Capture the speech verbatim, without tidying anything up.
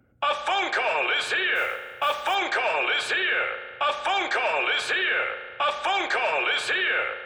A phone call is here! A phone call is here! A phone call is here! A phone call is here!